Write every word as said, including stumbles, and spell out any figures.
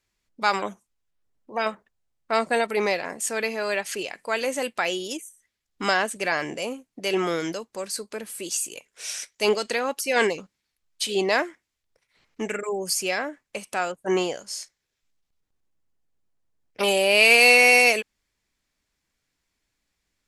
Vamos, vamos, vamos con la primera, sobre geografía. ¿Cuál es el país más grande del mundo por superficie? Tengo tres opciones. China, Rusia, Estados Unidos. Eh,